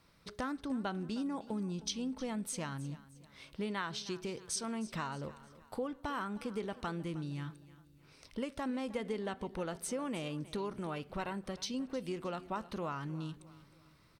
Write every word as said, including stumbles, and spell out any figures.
Soltanto un bambino ogni cinque anziani. Le nascite sono in calo, colpa anche della pandemia. L'età media della popolazione è intorno ai quarantacinque virgola quattro anni.